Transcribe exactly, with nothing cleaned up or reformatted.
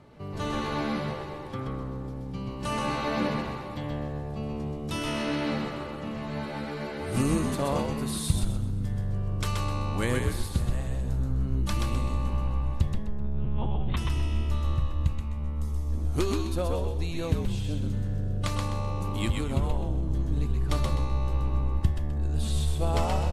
Who taught the sun where to stand? And who told the ocean you could only come this far?